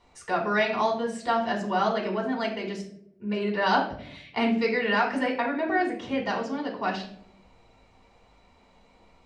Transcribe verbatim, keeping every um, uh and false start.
Discovering all this stuff as well, like, it wasn't like they just made it up and figured it out, 'cause I I remember as a kid, that was one of the ques